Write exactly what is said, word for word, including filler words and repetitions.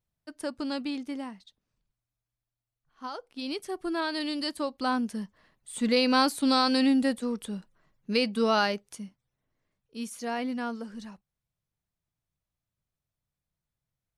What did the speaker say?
tapınabildiler. Halk yeni tapınağın önünde toplandı. Süleyman sunağın önünde durdu ve dua etti. İsrail'in Allah'ı Rab,